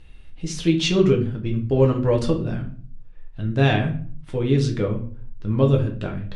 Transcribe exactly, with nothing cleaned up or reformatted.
His three children had been born and brought up there, and there, four years ago, the mother had died.